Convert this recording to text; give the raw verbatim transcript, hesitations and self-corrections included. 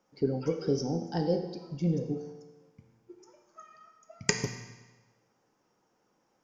que l'on représente à l'aide d'une roue.